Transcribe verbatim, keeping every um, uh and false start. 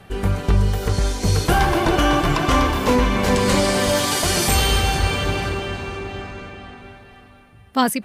வாசிப்பது